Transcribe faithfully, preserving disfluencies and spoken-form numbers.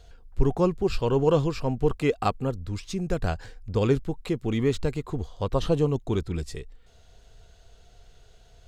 প্রকল্প সরবরাহ সম্পর্কে আপনার দুশ্চিন্তাটা দলের পক্ষে পরিবেশটাকে খুব হতাশাজনক করে তুলেছে।